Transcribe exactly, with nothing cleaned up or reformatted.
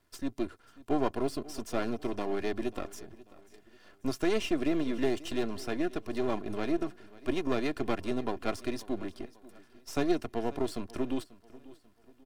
слепых по вопросам социально-трудовой реабилитации. В настоящее время являюсь членом Совета по делам инвалидов при главе Кабардино-Балкарской республики, Совета по вопросам трудоустройства